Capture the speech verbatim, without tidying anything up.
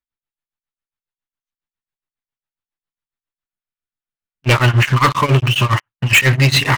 لا، انا مش معاك خالص بصراحه، انا شايف دي سياحه